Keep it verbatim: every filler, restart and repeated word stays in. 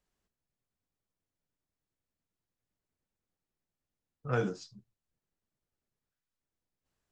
Olha só.